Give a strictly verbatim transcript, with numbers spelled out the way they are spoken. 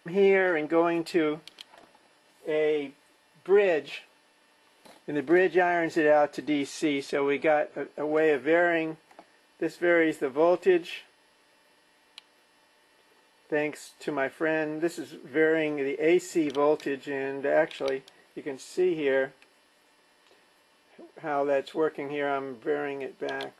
here and going to a bridge, and the bridge irons it out to D C. So we got a, a way of varying. This varies the voltage. Thanks to my friend, this is varying the A C voltage, and actually you can see here how that's working here. I'm varying it back